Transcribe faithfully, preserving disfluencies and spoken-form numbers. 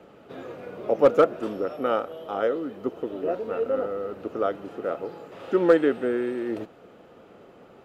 अपरचट जुन घटना आयो दुःखको घटना दुःख लाग्दो कुरा हो त्यो मैले